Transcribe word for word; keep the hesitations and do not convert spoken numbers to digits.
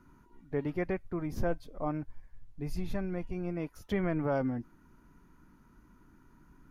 dedicated to research on decision making in extreme environments.